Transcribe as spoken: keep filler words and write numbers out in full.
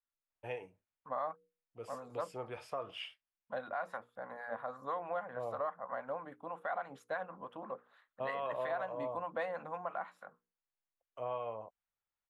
نهائي. ما ما بس بس ما بالظبط. بيحصلش. ما للأسف يعني حظهم وحش اه الصراحة، مع إنهم بيكونوا فعلا يستاهلوا البطولة، اه لأن اه فعلا بيكونوا اه باين إن هم الأحسن. اه